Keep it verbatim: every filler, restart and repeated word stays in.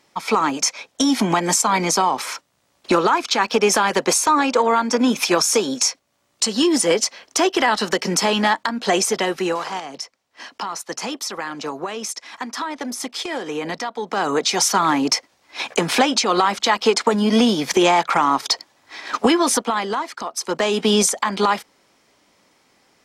a flight, even when the sign is off. Your life jacket is either beside or underneath your seat. To use it, take it out of the container and place it over your head. Pass the tapes around your waist and tie them securely in a double bow at your side. Inflate your life jacket when you leave the aircraft. We will supply life cots for babies and life